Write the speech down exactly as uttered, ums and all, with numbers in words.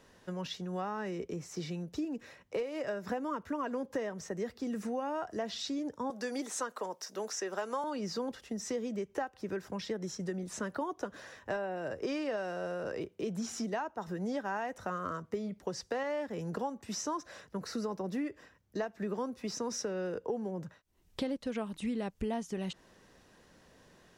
chinois et, et Xi Jinping est euh, vraiment un plan à long terme, c'est-à-dire qu'ils voient la Chine en deux mille cinquante. Donc c'est vraiment, ils ont toute une série d'étapes qu'ils veulent franchir d'ici deux mille cinquante euh, et, euh, et, et d'ici là parvenir à être un, un pays prospère et une grande puissance, donc sous-entendu la plus grande puissance euh, au monde. Quelle est aujourd'hui la place de la Chine ?